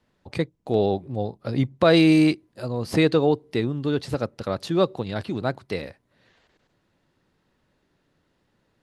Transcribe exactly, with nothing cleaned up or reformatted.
結構もうあのいっぱいあの生徒がおって運動量小さかったから中学校に野球部なくて、